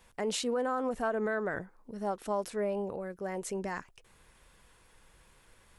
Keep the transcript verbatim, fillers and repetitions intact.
and she went on without a murmur, without faltering or glancing back.